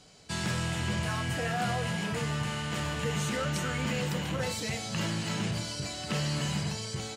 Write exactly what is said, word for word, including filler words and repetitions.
And I'll tell you, 'cause your dream is a prison.